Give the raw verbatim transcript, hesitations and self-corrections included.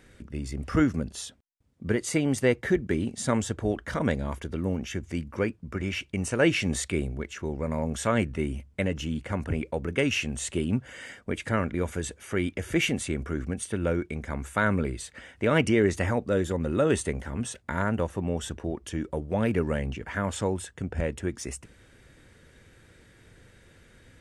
these improvements. But it seems there could be some support coming after the launch of the Great British Insulation Scheme, which will run alongside the Energy Company Obligation Scheme, which currently offers free efficiency improvements to low-income families. The idea is to help those on the lowest incomes and offer more support to a wider range of households compared to existing.